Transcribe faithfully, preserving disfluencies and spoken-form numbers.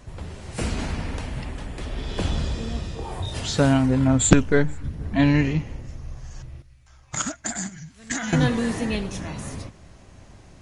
So I don't get no super energy. Vanilla losing interest.